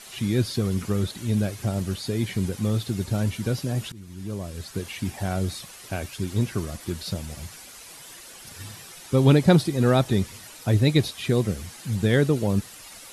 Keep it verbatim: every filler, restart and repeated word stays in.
she is so engrossed in that conversation that most of the time she doesn't actually realize that she has actually interrupted someone. But when it comes to interrupting, I think it's children. They're the ones